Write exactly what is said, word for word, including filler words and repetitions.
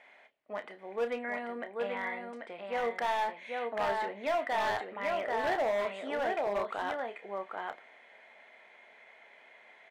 went to the living room, the living and room did and yoga. Did yoga. While I was doing yoga, I was doing my yoga, little, my he, little like, woke he like woke up.